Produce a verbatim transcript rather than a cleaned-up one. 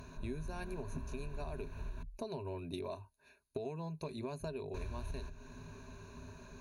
ユーザーにも責任があるとの論理は暴論と言わざるを得ません。